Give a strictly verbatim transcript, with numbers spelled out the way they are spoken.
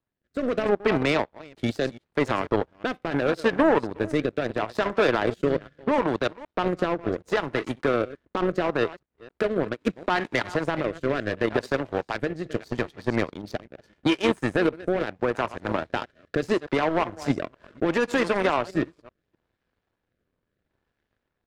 中国大陆并没有提升非常的多，那反而是诺鲁的这个断交，相对来说，诺鲁的邦交国这样的一个邦交的，跟我们一般两千三百五十万人的一个生活，百分之九十九其实没有影响的，也因此这个波澜不会造成那么大。可是不要忘记哦，我觉得最重要的是。